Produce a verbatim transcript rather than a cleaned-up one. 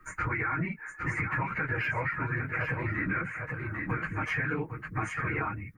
Mastroianni ist die Tochter der Schauspielerin Catherine Deneuve und Marcello Mastroianni.